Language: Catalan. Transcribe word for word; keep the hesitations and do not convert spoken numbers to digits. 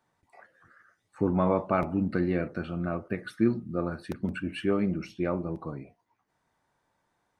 Formava part d'un taller artesanal tèxtil de la circumscripció industrial d'Alcoi.